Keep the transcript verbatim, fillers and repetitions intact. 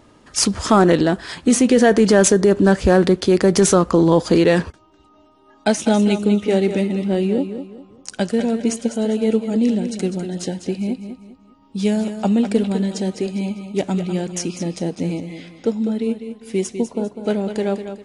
सुभान अल्लाह। इसी के साथ इजाजत दे, अपना ख्याल रखिएगा। जज़ाकल्लाह खैर। अस्सलाम वालेकुम प्यारे बहन भाइयों, अगर आप इस्तिखारा या रूहानी इलाज करवाना चाहते हैं या अमल करवाना चाहते हैं या अमलियात सीखना चाहते हैं तो हमारे फेसबुक पर आकर आप